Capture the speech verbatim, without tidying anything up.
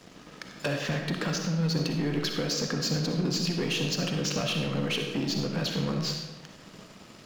Affected customers interviewed expressed their concerns over the situation, citing a slash in their membership fees in the past few months.